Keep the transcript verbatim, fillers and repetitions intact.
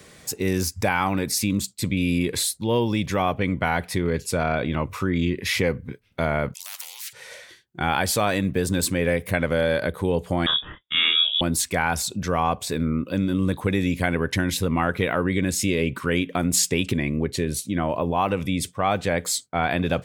is down. It seems to be slowly dropping back to its, uh, you know, pre-ship uh, levels. Uh, I saw In Business made a kind of a, a cool point. Once gas drops and, and then liquidity kind of returns to the market, are we going to see a great unstakening, which is, you know, a lot of these projects uh, ended up